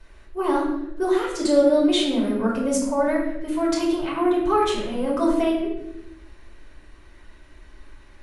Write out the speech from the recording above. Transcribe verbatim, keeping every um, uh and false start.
Well, we'll have to do a little missionary work in this quarter before taking our departure, eh, Uncle Phaeton?